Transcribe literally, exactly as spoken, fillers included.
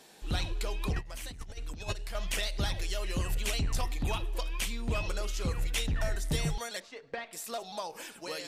Like Coco, my sex maker wanna come back like a yo-yo. If you ain't talking guap, fuck you, I'm a no-show. If you didn't understand, run that shit back in slow-mo. Well,